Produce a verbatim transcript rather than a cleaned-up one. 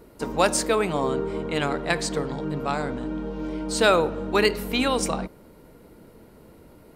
of what's going on in our external environment. So what it feels like